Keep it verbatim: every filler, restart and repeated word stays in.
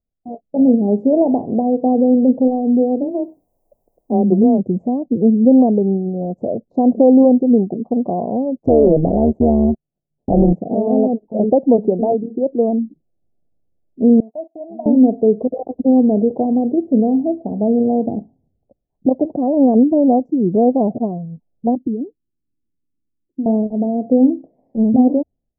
Cho mình hỏi xíu là bạn bay qua bên bên Kuala Lumpur đúng không? À, đúng rồi, chính xác. Nhưng mà mình sẽ transfer luôn chứ mình cũng không có chơi ở Malaysia. Và mình sẽ take một chuyến bay đi tiếp luôn. Ừ, cái chuyến bay mà từ Kuala Lumpur mà đi qua Maldives thì nó hết khoảng bao nhiêu lâu bạn? Nó cũng khá là ngắn thôi, nó chỉ rơi vào khoảng ba tiếng. Ờ, ba tiếng. Ừ. ba tiếng